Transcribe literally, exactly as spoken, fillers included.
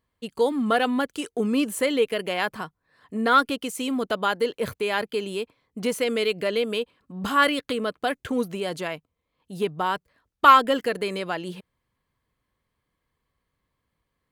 کو مرمت کی امید سے لے کر گیا تھا، نہ کہ کسی متبادل اختیار کے لیے جسے میرے گلے میں بھاری قیمت پر ٹھونس دیا جائے۔ یہ بات پاگل کر دینے والی ہے۔